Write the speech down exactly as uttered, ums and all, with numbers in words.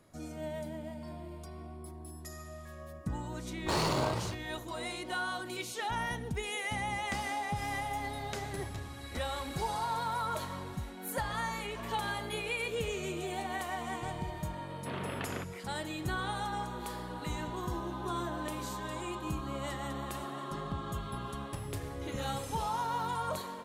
不知何时回到你身边，让我再看你一眼，看你那流满泪水的脸，让我